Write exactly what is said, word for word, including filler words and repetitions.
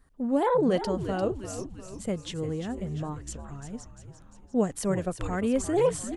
Well, little folks, said Julia in mock surprise, what sort of a party is this?